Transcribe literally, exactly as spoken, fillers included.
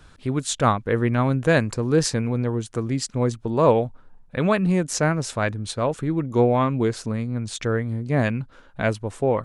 He would stop every now and then to listen when there was the least noise below, and when he had satisfied himself, he would go on whistling and stirring again, as before.